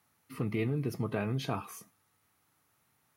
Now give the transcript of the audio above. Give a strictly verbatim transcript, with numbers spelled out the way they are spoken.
von denen des modernen Schachs.